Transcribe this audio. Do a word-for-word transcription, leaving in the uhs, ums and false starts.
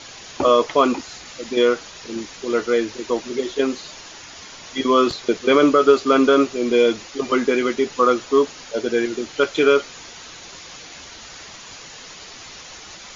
uh, funds there in collateralized obligations. He was with Lehman Brothers London in the Global Derivative Products Group as a derivative structurer.